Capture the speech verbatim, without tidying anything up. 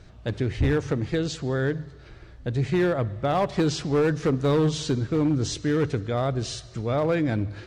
and to hear from his word, and to hear about his word from those in whom the Spirit of God is dwelling and